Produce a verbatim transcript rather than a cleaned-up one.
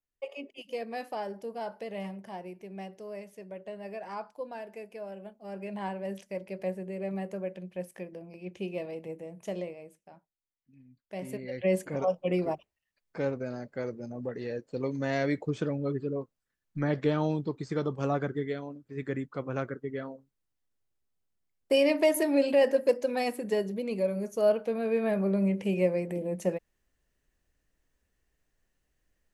लेकिन ठीक है, मैं फालतू का आप पे रहम खा रही थी। मैं तो ऐसे बटन, अगर आपको मार करके ऑर्गन ऑर्गन हार्वेस्ट करके पैसे दे रहे हैं, मैं तो बटन प्रेस कर दूंगी कि ठीक है भाई, दे दे, चलेगा इसका। पैसे ठीक मिल है, रहे हैं, इसको कर बहुत बड़ी बात। कर देना कर देना, बढ़िया है। चलो मैं अभी खुश रहूंगा कि चलो मैं गया हूँ तो किसी का तो भला करके गया हूँ, किसी गरीब का भला करके गया हूँ। तेरे पैसे मिल रहे हैं तो फिर तो मैं ऐसे जज भी नहीं करूंगी, सौ रुपए में भी मैं बोलूंगी ठीक है भाई, दे दे, चले।